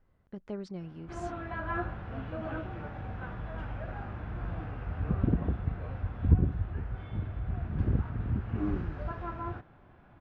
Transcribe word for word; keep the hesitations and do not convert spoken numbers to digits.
But there was no use.